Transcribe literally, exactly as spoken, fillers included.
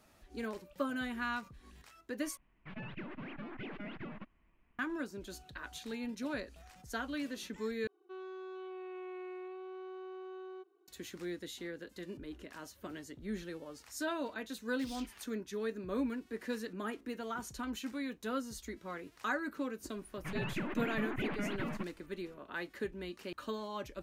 you know, the fun I have. But this cameras and just actually enjoy it. Sadly, the Shibuya to Shibuya this year that didn't make it as fun as it usually was. So I just really wanted to enjoy the moment because it might be the last time Shibuya does a street party. I recorded some footage, but I don't think it's enough to make a video. I could make a collage of